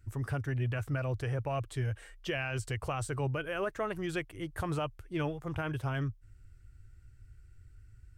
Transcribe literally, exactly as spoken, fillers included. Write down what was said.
from country to death metal to hip hop to jazz to classical, but electronic music, it comes up, you know, from time to time.